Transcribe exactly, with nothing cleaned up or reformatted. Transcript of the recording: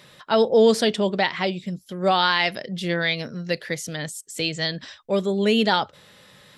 I will also talk about how you can thrive during the Christmas season or the lead up